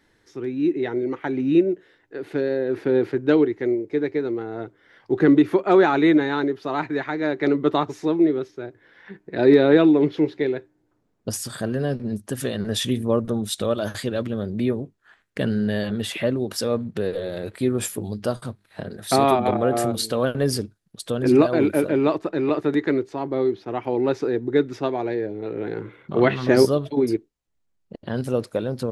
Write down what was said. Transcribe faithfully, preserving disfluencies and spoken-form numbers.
المصريين يعني المحليين في في في الدوري كان كده كده ما وكان بيفوق قوي علينا يعني بصراحة دي حاجة كانت بتعصبني بس يعني يلا مش مشكلة. بس خلينا نتفق ان شريف برضه مستواه الاخير قبل ما نبيعه كان آه، مش حلو بسبب آه، كيروش في المنتخب، يعني اه نفسيته اتدمرت، في آه، مستواه نزل، مستواه نزل الل- قوي. ال- ف ال- اللقطة اللقطة دي كانت صعبة قوي بصراحة والله ص- بجد صعب عليا، ما وحشة قوي مثلا قوي. بالظبط، يعني انت لو اتكلمت